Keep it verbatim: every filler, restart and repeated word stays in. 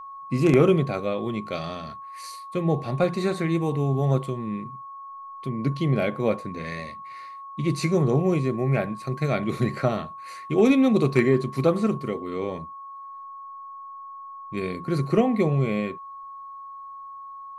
이제 여름이 다가오니까 좀 뭐 반팔 티셔츠를 입어도 뭔가 좀, 좀 느낌이 날 것 같은데 이게 지금 너무 이제 몸이 안, 상태가 안 좋으니까 이 옷 입는 것도 되게 좀 부담스럽더라고요. 예. 그래서 그런 경우에